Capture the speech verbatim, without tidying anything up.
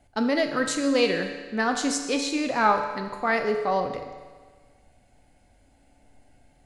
A minute or two later, Malchus issued out and quietly followed it.